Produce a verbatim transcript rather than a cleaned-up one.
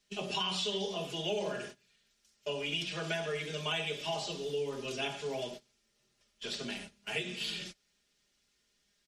apostle of the Lord. But we need to remember, even the mighty apostle of the Lord was, after all, just a man, right?